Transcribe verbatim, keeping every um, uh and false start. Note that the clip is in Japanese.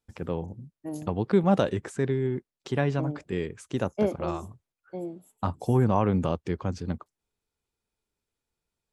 だけど、うん、僕まだ Excel 嫌いじゃなくて好きだったから、うんうんうん、あ、こういうのあるんだっていう感じでなんか